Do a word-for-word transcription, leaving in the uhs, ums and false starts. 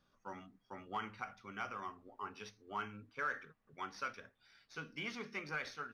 from from one cut to another on on just one character, one subject. So these are things that I started